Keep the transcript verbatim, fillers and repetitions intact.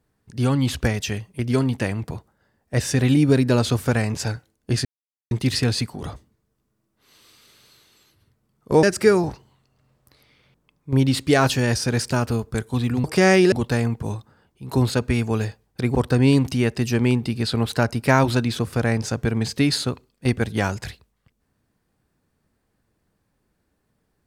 di ogni specie e di ogni tempo, essere liberi dalla sofferenza e sentirsi al sicuro. Oh, let's go! Mi dispiace essere stato per così lungo, okay, lungo tempo inconsapevole, comportamenti e atteggiamenti che sono stati causa di sofferenza per me stesso e per gli altri.